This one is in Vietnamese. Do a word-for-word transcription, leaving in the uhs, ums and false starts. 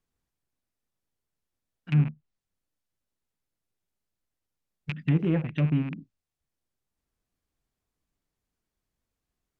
Ừ. Thế thì em phải cho tí.